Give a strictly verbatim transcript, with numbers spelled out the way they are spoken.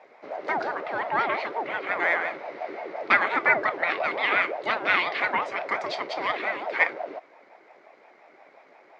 ต้องขอโทษด้วยนะคะคุณพนักงานแต่ว่าถ้าตามกฎหมายแล้วเนี่ยยังไงทางบริษัทก็จะชดเชยให้ค่ะ